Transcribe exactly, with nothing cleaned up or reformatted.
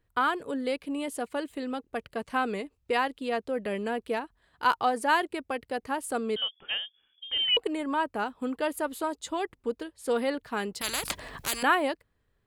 आन उल्लेखनीय सफल फिल्मक पटकथामे प्यार किया तो डरना क्या आ औजार के पटकथा सम्मिलित अछि। फिल्मक निर्माता हुनकर सबसँ छोट पुत्र सोहेल खान छलथि आ नायक